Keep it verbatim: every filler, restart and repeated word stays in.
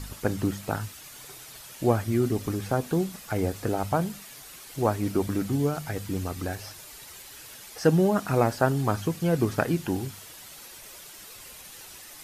pendusta. Wahyu dua puluh satu ayat delapan, Wahyu dua puluh dua ayat lima belas. Semua alasan masuknya dosa itu